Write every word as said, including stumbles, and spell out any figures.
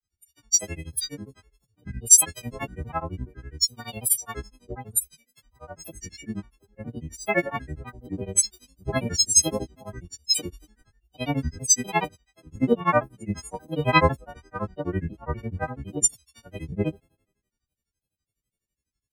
seventy-two. The second undervalued is minus five points, or fifty-two, and the third undervalued is minus zero point two. And as you have, you have the formula of a third undervalued of a